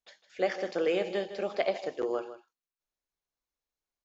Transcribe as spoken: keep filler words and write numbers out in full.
Flechte te leafde troch de efterdoar.